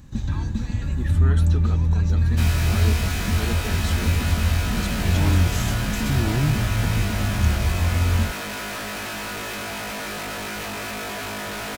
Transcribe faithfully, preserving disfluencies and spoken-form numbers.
He first took up conducting private and military service as major.